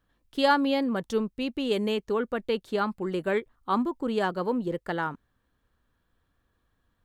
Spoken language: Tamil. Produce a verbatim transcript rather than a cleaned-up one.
கியாமியன் மற்றும் பி.பி.என்.ஏ தோள்பட்டை கியாம் புள்ளிகள் அம்புக்குறியாகவும் இருக்கலாம்.